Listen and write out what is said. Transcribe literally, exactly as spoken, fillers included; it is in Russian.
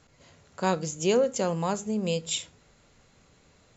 как сделать алмазный меч